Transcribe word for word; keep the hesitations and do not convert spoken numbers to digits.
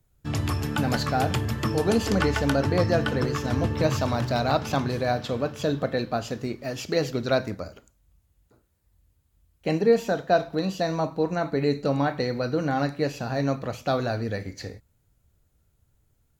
નમસ્કાર. ઓગણીસમી ડિસેમ્બર બે હજાર ત્રેવીસના મુખ્ય સમાચાર આપ સાંભળી રહ્યા છો વત્સલ પટેલ પાસેથી એસબીએસ ગુજરાતી પર. કેન્દ્રીય સરકાર ક્વીન્સલેન્ડમાં પૂરના પીડિતો માટે વધુ નાણાકીય સહાયનો પ્રસ્તાવ લાવી રહી છે.